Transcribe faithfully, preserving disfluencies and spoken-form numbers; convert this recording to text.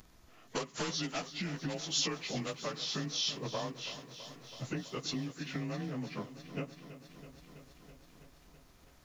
But Fuzzy F G, you can also search on that site since about, I think that's a new feature in Lenny, I'm not sure. Yeah.